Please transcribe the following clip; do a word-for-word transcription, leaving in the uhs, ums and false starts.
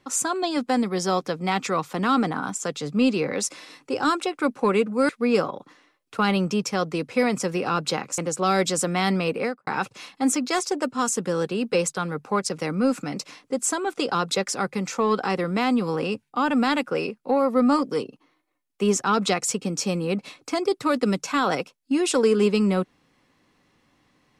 While some may have been the result of natural phenomena, such as meteors, the object reported were real. Twining detailed the appearance of the objects and as large as a man-made aircraft and suggested the possibility, based on reports of their movement, that some of the objects are controlled either manually, automatically, or remotely. These objects, he continued, tended toward the metallic, usually leaving no